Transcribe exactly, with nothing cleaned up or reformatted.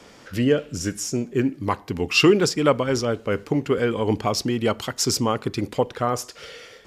Wir sitzen in Magdeburg. Schön, dass ihr dabei seid bei Punktuell, eurem Pars Media Praxis Marketing Podcast.